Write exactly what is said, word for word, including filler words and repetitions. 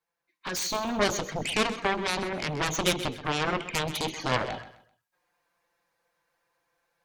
Hassoun was a computer programmer and resident of Broward County, Florida.